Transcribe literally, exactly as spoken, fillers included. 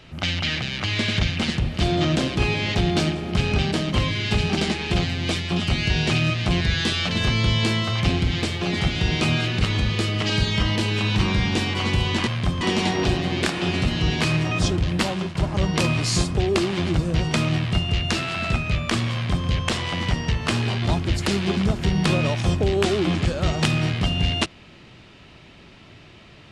Nothing but a hole.